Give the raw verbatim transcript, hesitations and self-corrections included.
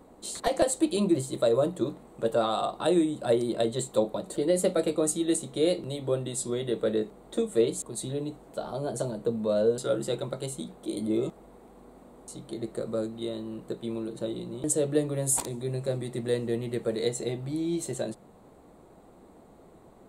I can speak English if I want to, but uh, I I I just don't want to. Okay, next saya pakai concealer sikit. Ni Born This Way daripada Too Faced. Concealer ni sangat-sangat tebal. Selalu saya akan pakai sikit je. Sikit dekat bahagian tepi mulut saya ni. Saya blend gunakan, gunakan beauty blender ni daripada S A B. Saya